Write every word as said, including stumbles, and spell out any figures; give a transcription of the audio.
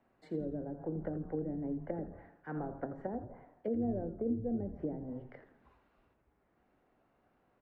de la contemporaneïtat amb el passat és la del temps de Messiànic.